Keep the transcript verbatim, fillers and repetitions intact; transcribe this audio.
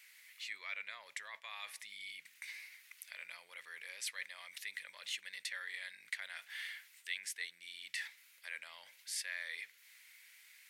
you, I don't know, drop off the, I don't know, whatever it is. Right now I'm thinking about humanitarian kind of things they need. I don't know, say,